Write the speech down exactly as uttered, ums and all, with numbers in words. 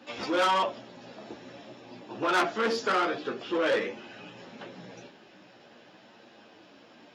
Well, when I first started to play,